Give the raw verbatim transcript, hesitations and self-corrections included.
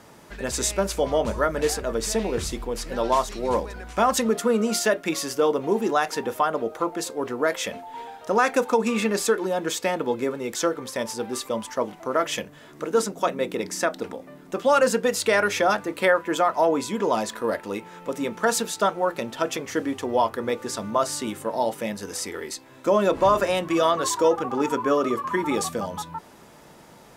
in a suspenseful moment reminiscent of a similar sequence in The Lost World. Bouncing between these set pieces though, the movie lacks a definable purpose or direction. The lack of cohesion is certainly understandable given the circumstances of this film's troubled production, but it doesn't quite make it acceptable. The plot is a bit scattershot, the characters aren't always utilized correctly, but the impressive stunt work and touching tribute to Walker make this a must-see for all fans of the series, going above and beyond the scope and believability of previous films.